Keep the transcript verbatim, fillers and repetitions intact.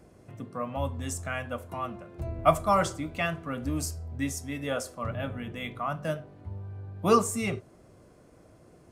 to promote this kind of content. Of course, you can't produce these videos for everyday content. We'll see.